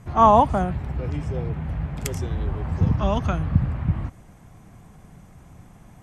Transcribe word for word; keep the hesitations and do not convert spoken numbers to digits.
Oh, okay. But he's a president of the club. Oh, okay.